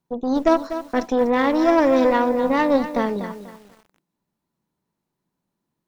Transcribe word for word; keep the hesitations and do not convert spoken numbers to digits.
Decidido partidario de la unidad de Italia.